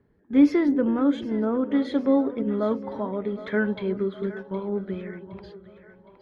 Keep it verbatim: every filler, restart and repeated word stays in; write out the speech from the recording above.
This is the most noticeable in low-quality turntables with ball bearings.